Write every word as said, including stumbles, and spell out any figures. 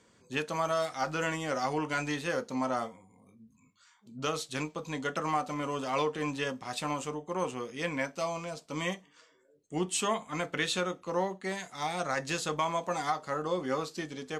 જે તમારા આદરણીય રાહુલ ગાંધી છે, તમારા દસ જનપથની ગટરમાં તમે રોજ આળોટીને જે ભાષણો શરૂ કરો છો, એ નેતાઓને તમે પૂછશો અને પ્રેશર કરો કે આ રાજ્યસભામાં પણ આ ખરડો વ્યવસ્થિત રીતે